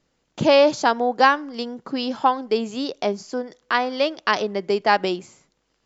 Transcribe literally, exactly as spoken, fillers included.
K Shanmugam Lim Quee Hong Daisy and Soon Ai Ling are in the database